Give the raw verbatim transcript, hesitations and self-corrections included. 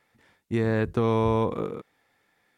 Je to